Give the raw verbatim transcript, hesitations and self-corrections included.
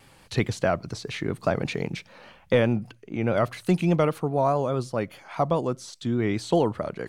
take a stab at this issue of climate change. And, you know, after thinking about it for a while, I was like, how about let's do a solar project?